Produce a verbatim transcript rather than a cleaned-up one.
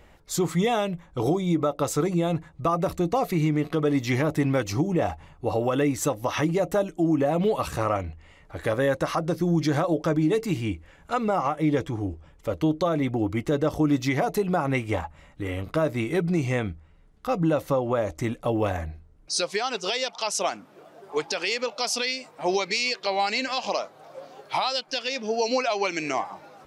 سفيان غيب قسريا بعد اختطافه من قبل جهات مجهولة، وهو ليس الضحية الأولى مؤخرا. هكذا يتحدث وجهاء قبيلته. أما عائلته فتطالب بتدخل الجهات المعنية لإنقاذ ابنهم قبل فوات الأوان. سفيان تغيب قسرا، والتغييب القسري هو بقوانين أخرى. هذا التغييب هو مو الأول من نوعه.